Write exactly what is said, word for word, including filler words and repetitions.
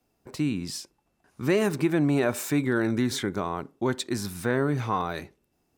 They have given me a figure in this regard, which is very high.